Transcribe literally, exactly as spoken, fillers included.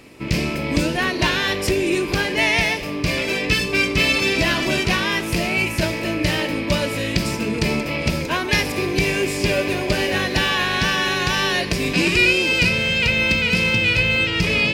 Would I lie to you, honey? Now would I say something that wasn't true? I'm asking you, sugar, would I lie to you?